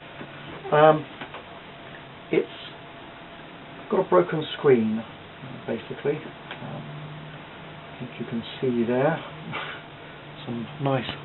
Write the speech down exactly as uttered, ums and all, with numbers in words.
Um, it's got a broken screen, basically. Um, I think you can see there some nice